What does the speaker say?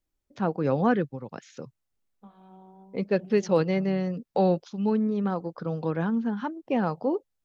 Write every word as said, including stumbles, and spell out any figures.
타고 영화를 보러 갔어. 아, 그러니까 너무 그 좋았겠다. 전에는 어 부모님하고 그런 거를 항상 함께 하고